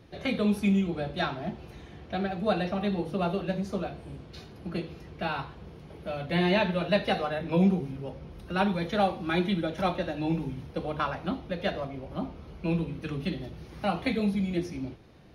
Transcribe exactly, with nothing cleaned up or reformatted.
take don't see you over Piame. Time I go and let on table so I don't let it so that okay. Then I have left yet or no do you. A lot of you out ninety without chalk and no do the water like no, left yet or you no, no do the routine. I'll take don't see me.